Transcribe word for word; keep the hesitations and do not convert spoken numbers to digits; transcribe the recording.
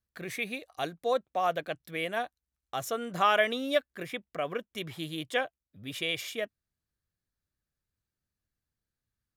कृषिः अल्पोत्पादकत्वेन, असन्धारणीयकृषिप्रवृत्तिभिः च विशेष्यते।